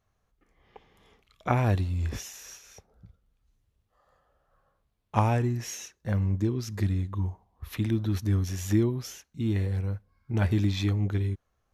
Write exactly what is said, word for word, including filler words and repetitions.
Áries. Áries é um deus grego, filho dos deuses Zeus e Hera, na religião grega.